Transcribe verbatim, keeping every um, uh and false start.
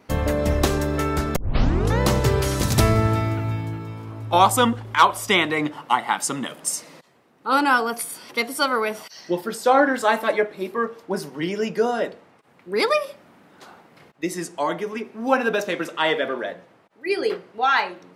Awesome, outstanding, I have some notes. Oh no, let's get this over with. Well, for starters, I thought your paper was really good. Really? This is arguably one of the best papers I have ever read. Really? Why?